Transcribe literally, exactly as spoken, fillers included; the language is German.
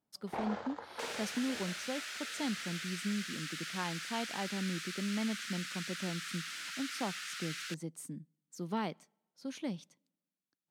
herausgefunden, dass nur rund zwölf Prozent von diesen die im digitalen Zeitalter nötigen Managementkompetenzen und Soft Skills besitzen. So weit, so schlecht.